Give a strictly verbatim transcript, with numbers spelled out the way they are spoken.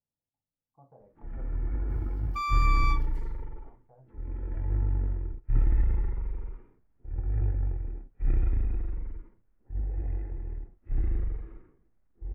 Quant à la